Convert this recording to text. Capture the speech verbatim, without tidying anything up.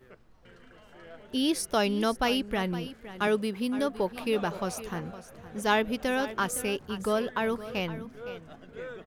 ই স্তন্যপায়ী প্ৰাণী আৰু বিভিন্ন পক্ষীৰ বাসস্থান, যাৰ ভিতৰত আছে ঈগল আৰু শেন।